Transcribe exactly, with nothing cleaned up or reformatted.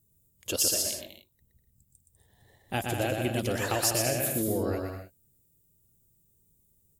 Just saying. After that, we get another house ad for